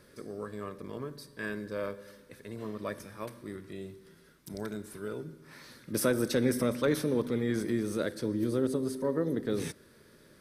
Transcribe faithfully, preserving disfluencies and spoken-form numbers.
that we're working on at the moment, and uh, if anyone would like to help, we would be more than thrilled. Besides the Chinese translation, what we need is actual users of this program, because